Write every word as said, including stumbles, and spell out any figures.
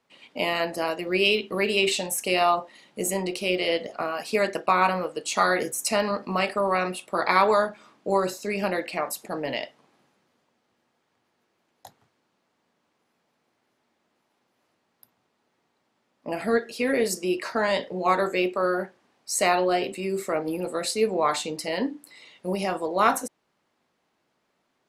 And uh, the radiation scale is indicated uh, here at the bottom of the chart. It's ten microrams per hour or three hundred counts per minute. Now here is the current water vapor satellite view from the University of Washington. And we have lots of